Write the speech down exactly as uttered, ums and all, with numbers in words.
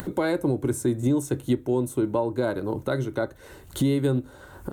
Поэтому присоединился к японцу и болгарину, так же как Кевин